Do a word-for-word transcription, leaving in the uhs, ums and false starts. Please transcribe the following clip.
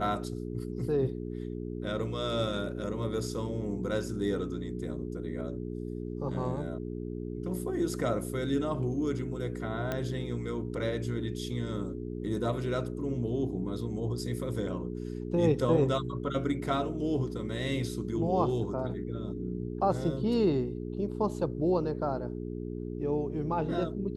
Exato. Sei. Era uma, era uma versão brasileira do Nintendo, tá ligado? Aham. É, então foi isso, cara. Foi ali na rua de molecagem. O meu prédio, ele tinha. Ele dava direto para um morro, mas um morro sem favela. Sei, Então sei. dava para brincar no morro também, subir o Nossa, morro, tá cara. ligado? Assim, É, que, que infância boa, né, cara? Eu, eu imagino deve ser é. muito